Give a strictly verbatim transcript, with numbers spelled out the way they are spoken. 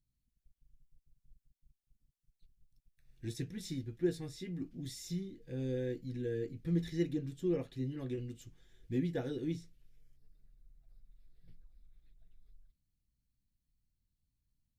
Je sais plus s'il peut plus être sensible ou si euh, il, euh, il peut maîtriser le genjutsu alors qu'il est nul en genjutsu. Mais oui, t'as raison, oui.